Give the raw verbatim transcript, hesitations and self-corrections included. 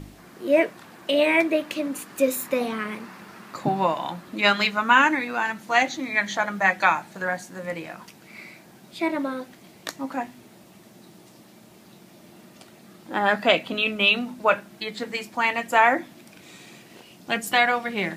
Yep, and they can just stay on. Cool. You gonna leave them on, or you want them flashing, or you're gonna shut them back off for the rest of the video? Shut them off. Okay. Uh, okay, can you name what each of these planets are? Let's start over here.